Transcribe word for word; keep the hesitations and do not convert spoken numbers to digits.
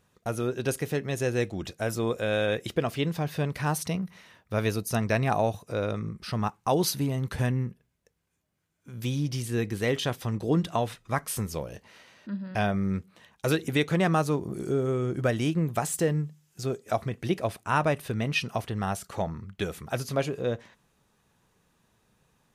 Also das gefällt mir sehr, sehr gut. Also äh, ich bin auf jeden Fall für ein Casting, weil wir sozusagen dann ja auch ähm, schon mal auswählen können, wie diese Gesellschaft von Grund auf wachsen soll. Mhm. Ähm, also wir können ja mal so äh, überlegen, was denn so auch mit Blick auf Arbeit für Menschen auf den Mars kommen dürfen. Also zum Beispiel äh,